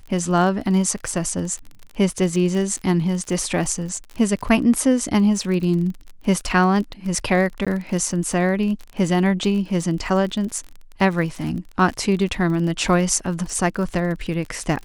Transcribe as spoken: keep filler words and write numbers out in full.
his love and his successes, his diseases and his distresses, his acquaintances and his reading, his talent, his character, his sincerity, his energy, his intelligence, everything ought to determine the choice of the psychotherapeutic step.